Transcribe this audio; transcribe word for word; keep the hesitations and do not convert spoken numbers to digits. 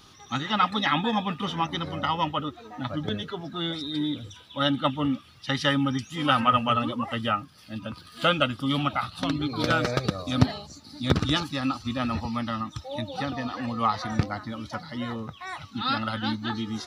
Nanti kan ampun nyambung ampun terus makin ampun tawang pada nah pimpin ini ke buku wayan kampun saya saya meriki lah barang-barang yang makajang enten dan tadi tuyul matakon pikiran yang yang yang ti anak bidan nang komandan yang tiang ti anak muda hasil ngati nak usah ayo yang dah di ibu di